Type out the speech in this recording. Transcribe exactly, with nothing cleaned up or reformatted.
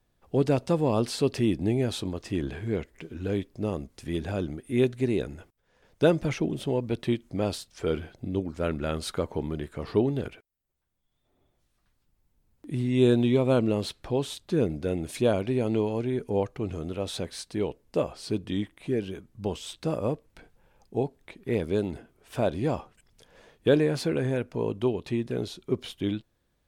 Och detta var alltså tidningar som har tillhört löjtnant Wilhelm Edgren, den person som har betytt mest för nordvärmländska kommunikationer. I Nya Värmlandsposten den fjärde januari artonhundrasextioåtta så dyker Båstad upp och även Färja. Jag läser det här på dåtidens uppstylt.